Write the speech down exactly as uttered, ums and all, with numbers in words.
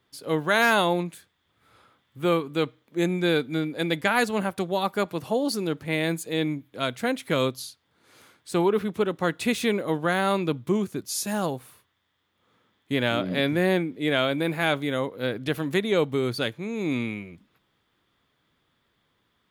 around the the in the, the and the guys won't have to walk up with holes in their pants and uh, trench coats. So what if we put a partition around the booth itself? You know, mm. and then you know, and then have you know uh, different video booths. Like, hmm.